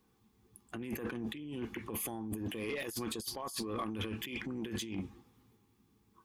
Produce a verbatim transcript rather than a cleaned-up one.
Anita continued to perform with Ray as much as possible under her treatment regime.